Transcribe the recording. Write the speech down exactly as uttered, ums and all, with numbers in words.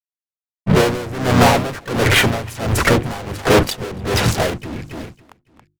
There was an enormous collection of Sanskrit manuscripts with the society.